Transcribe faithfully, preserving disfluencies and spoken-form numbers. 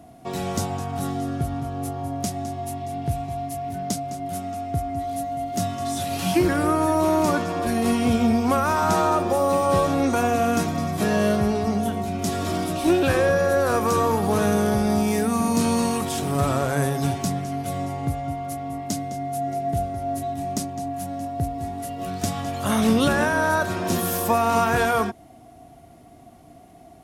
Let the fire